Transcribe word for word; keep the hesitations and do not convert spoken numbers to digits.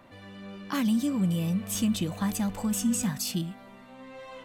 二零一五年迁至花椒坡新校区。